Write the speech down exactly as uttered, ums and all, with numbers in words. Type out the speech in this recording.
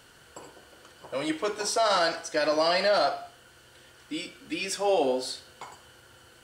And when you put this on, it's got to line up. The, these holes